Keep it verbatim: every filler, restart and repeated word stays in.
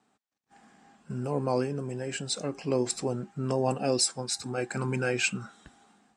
Normally, nominations are closed when no one else wants to make a nomination.